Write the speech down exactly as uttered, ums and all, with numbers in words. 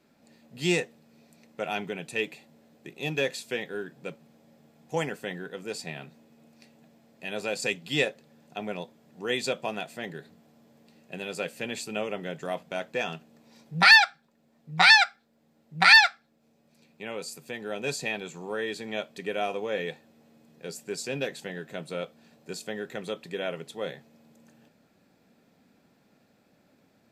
get. But I'm going to take the index finger, the pointer finger of this hand, and as I say get, I'm going to raise up on that finger. And then as I finish the note, I'm going to drop it back down. You notice the finger on this hand is raising up to get out of the way. As this index finger comes up, this finger comes up to get out of its way.